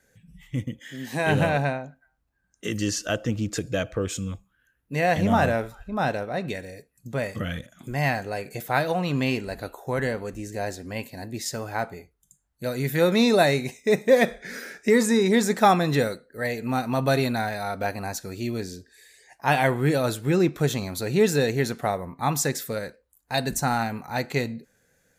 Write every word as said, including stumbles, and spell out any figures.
you know, it just, I think he took that personal. Yeah, he might have. He might have. I get it. But, right. man, like, if I only made, like, a quarter of what these guys are making, I'd be so happy. Yo, you feel me? Like, here's the here's the common joke, right? My my buddy and I, uh, back in high school, he was, I I, re- I was really pushing him. So here's the here's the problem. I'm six foot. At the time, I could